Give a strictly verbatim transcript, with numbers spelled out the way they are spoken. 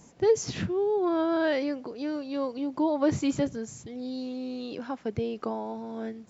that's true what you go you you you go overseas just to sleep half a day gone